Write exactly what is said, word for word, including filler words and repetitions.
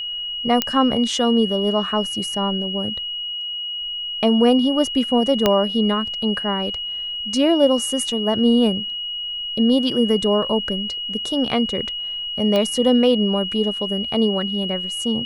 Now come and show me the little house you saw in the wood." And when he was before the door, he knocked and cried, "Dear little sister, let me in." Immediately the door opened, the king entered, and there stood a maiden more beautiful than anyone he had ever seen.